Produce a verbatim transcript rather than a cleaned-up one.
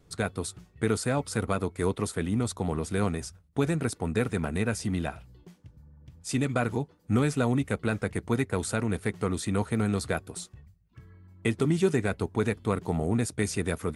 gatos, pero se ha observado que otros felinos como los leones pueden responder de manera similar. Sin embargo, no es la única planta que puede causar un efecto alucinógeno en los gatos. El tomillo de gato puede actuar como una especie de afrodisíaco